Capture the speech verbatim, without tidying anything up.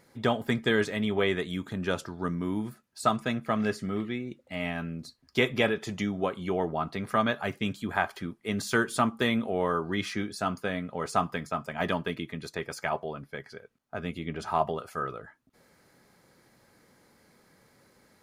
don't think there's any way that you can just remove something from this movie and get get it to do what you're wanting from it. I think you have to insert something or reshoot something or something, something. I don't think you can just take a scalpel and fix it. I think you can just hobble it further.